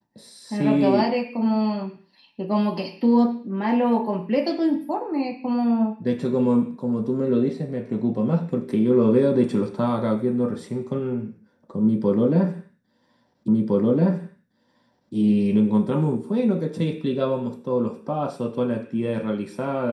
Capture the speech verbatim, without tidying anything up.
Sí, Recabar es como, es como que estuvo malo completo tu informe, es como, de hecho, como, como tú me lo dices, me preocupa más porque yo lo veo, de hecho lo estaba acá viendo recién con, con mi polola y mi polola y lo encontramos muy bueno, ¿cachai? Explicábamos todos los pasos, todas las actividades realizadas.